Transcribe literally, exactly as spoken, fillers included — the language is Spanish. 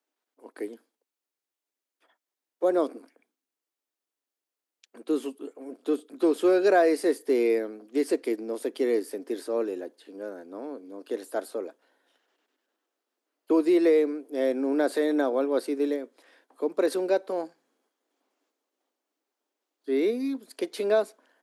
Okey. Bueno, tu su tu tu suegra es, este, dice que no se quiere sentir sola y la chingada, ¿no? No quiere estar sola. Tú dile en una cena o algo así, dile: "Cómprese un gato". Sí, pues, ¿qué chingados?